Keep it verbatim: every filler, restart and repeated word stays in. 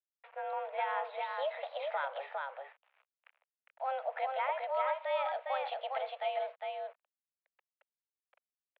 в основном для сухих и слабых. Он укрепляет волосы, кончики пристают.